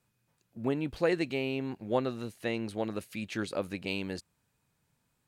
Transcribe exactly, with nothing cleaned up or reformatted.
when you play the game, one of the things, one of the features of the game is